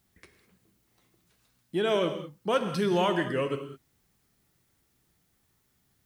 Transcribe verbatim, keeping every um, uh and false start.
You know, it wasn't too long ago that